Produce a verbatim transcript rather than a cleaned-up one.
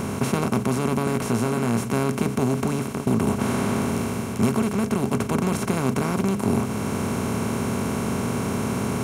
Fela a pozoroval, jak se zelené stélky pohupují v půdu. Několik metrů od podmořského trávníku